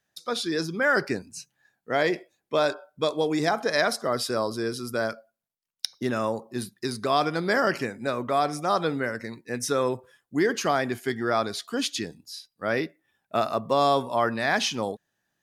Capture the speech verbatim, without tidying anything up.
especially as Americans, right? But but what we have to ask ourselves is, is that, you know, is is God an American? No, God is not an American. And so we're trying to figure out as Christians, right, uh, above our national